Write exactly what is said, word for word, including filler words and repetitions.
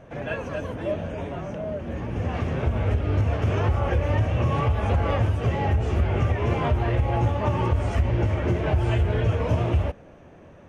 That's, that's